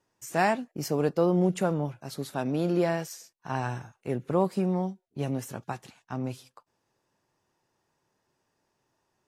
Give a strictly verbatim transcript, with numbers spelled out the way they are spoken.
y sobre todo mucho amor a sus familias, a el prójimo y a nuestra patria, a México.